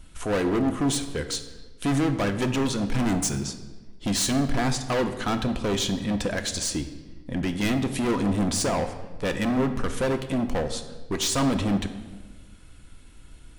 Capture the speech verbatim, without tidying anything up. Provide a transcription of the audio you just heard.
for a wooden crucifix, fevered by vigils and penances, he soon passed out of contemplation into ecstasy, and began to feel in himself that inward prophetic impulse which summoned him to